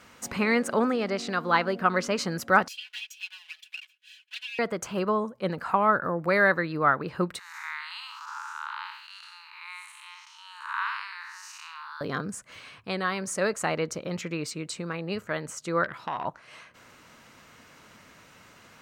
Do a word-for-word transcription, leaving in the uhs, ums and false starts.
Parents-only edition of Lively Conversations brought to you by Table one twenty. Whether you're at the table, in the car, or wherever you are, we hope to... Williams, and I am so excited to introduce you to my new friend, Stuart Hall.